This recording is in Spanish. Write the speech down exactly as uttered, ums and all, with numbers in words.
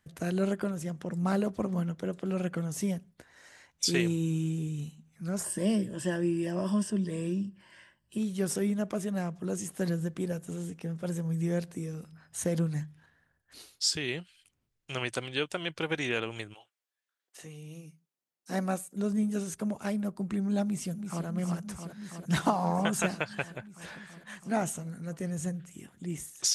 Todas lo reconocían por malo o por bueno, pero pues lo reconocían. Sí, Y no sé, o sea, vivía bajo su ley. Y yo soy una apasionada por las historias de piratas, así que me parece muy divertido ser una. sí. A mí también, yo también preferiría lo mismo. Sí. Además, los ninjas es como, ay, no cumplimos la misión, ahora me mato. No, o sea, no, eso no, no tiene sentido. Listo.